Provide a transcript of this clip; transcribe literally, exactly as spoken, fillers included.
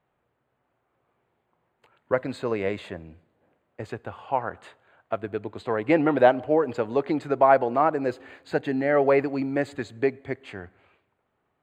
Reconciliation is at the heart of the biblical story. Again, remember that importance of looking to the Bible, not in this such a narrow way that we miss this big picture.